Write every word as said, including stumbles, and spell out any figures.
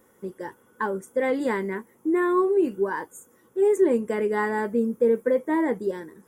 La australiana Naomi Watts es la encargada de interpretar a Diana.